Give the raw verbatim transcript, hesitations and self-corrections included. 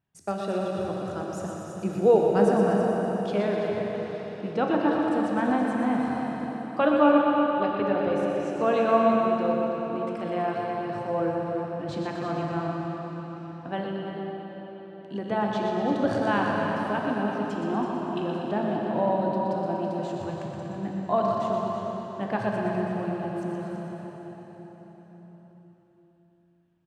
מספר שלוש בחוק החמסה. עברור, מה זה אומר? כן. לדאוג לקחת קצת זמן לעצמך. קודם כל, להקפיד על הבייסיקס. כל יום לדאוג, להתקלח, לאכול, ולשינה כבר דיברנו. אבל לדעת שאימהות בכלל, תפילת אימהות לתינוק, היא עבודה מאוד תובענית ושוחקת. ומאוד חשוב לקחת זמן עבורים לעצמך.